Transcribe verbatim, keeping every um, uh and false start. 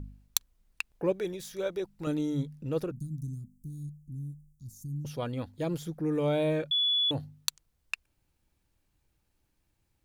Club eni suya be kunani Notre-Dame de la Paix lo ason soignant. Yam suklo lo e no.